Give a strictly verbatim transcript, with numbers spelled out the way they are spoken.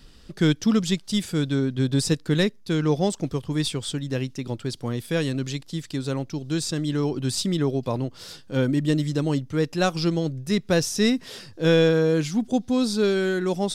Que tout l'objectif de, de, de cette collecte, Laurence, qu'on peut retrouver sur solidarité grand ouest point f r, il y a un objectif qui est aux alentours de, cinq mille euros, de six mille euros, pardon, euh, mais bien évidemment, il peut être largement dépassé. Euh, je vous propose, euh, Laurence,